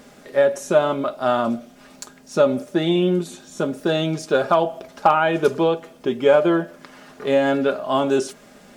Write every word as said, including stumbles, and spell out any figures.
at some um, some themes, some things to help tie the book together. And on this